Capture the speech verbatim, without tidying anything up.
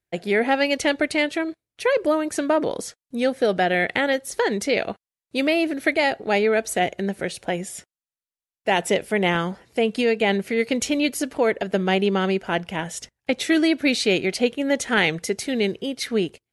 Like you're having a temper tantrum? Try blowing some bubbles. You'll feel better, and it's fun too. You may even forget why you were upset in the first place. That's it for now. Thank you again for your continued support of the Mighty Mommy podcast. I truly appreciate your taking the time to tune in each week